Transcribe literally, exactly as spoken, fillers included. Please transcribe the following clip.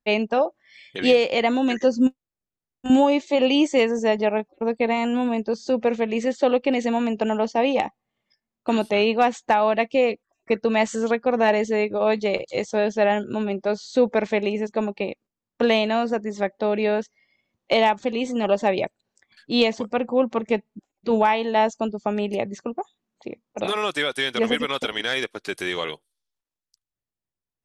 evento Qué y bien. eh, eran momentos mu- muy felices, o sea, yo recuerdo que eran momentos súper felices, solo que en ese momento no lo sabía. Como te Ujú. digo, hasta ahora que, que tú me haces recordar eso, digo, oye, esos eran momentos súper felices, como que plenos, satisfactorios, era feliz y no lo sabía. Y es Bu- súper cool porque tú bailas con tu familia. Disculpa. Sí, No, perdón. no, no, te iba, te iba a ¿Ibas a interrumpir, decir pero no algo? terminá y después te, te digo algo.